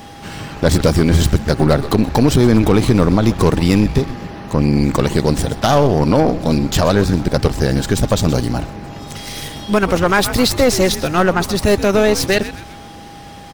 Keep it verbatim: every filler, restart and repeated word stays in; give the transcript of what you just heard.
La situación es espectacular. ¿Cómo, cómo se vive en un colegio normal y corriente, con colegio concertado o no, con chavales de entre catorce años? ¿Qué está pasando allí, Mar? Bueno, pues lo más triste es esto, ¿no? Lo más triste de todo es ver